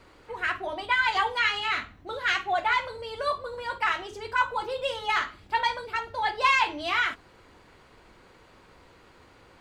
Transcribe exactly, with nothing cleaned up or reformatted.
กูหาผัวไม่ได้แล้วไงอ่ะมึงหาผัวได้มึงมีลูกมึงมีโอกาสมีชีวิตครอบครัวที่ดีอ่ะทำไมมึงทำตัวแย่อย่างเงี้ย